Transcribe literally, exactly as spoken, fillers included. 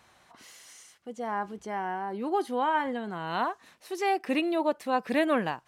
보자 보자. 요거 좋아하려나? 수제 그릭 요거트와 그래놀라.